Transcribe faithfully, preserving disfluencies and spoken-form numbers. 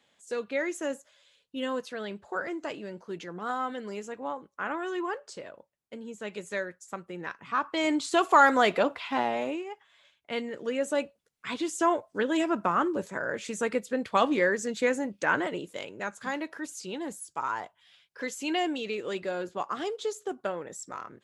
So Gary says, you know, it's really important that you include your mom. And Leah's like, well, I don't really want to. And he's like, is there something that happened? So far, I'm like, okay. And Leah's like, I just don't really have a bond with her. She's like, it's been twelve years and she hasn't done anything. That's kind of Christina's spot. Christina immediately goes, well, I'm just the bonus mom.